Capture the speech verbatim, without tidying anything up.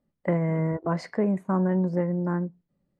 Eee, başka insanların üzerinden